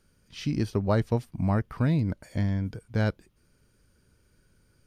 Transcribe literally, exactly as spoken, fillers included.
she is the wife of Mark Crane, and that